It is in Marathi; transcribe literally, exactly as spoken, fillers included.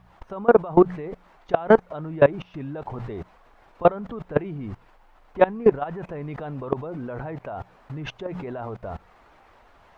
समरबाहूचे चारच अनुयायी शिल्लक होते, परंतु तरीही त्यांनी राजसैनिकांबरोबर लढायचा निश्चय केला होता.